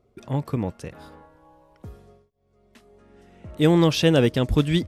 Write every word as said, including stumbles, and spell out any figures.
en commentaire. Et on enchaîne avec un produit